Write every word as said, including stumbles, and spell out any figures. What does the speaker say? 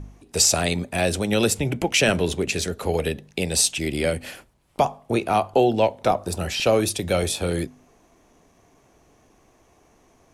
the same as when you're listening to Book Shambles, which is recorded in a studio. But we are all locked up. There's no shows to go to.